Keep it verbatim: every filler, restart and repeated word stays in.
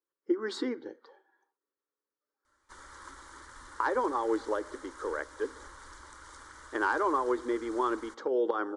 He received it. I don't always like to be corrected, and I don't always maybe want to be told I'm